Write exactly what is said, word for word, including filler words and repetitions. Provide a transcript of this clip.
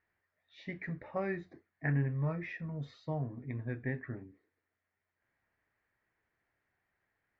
She composed an emotional song in her bedroom.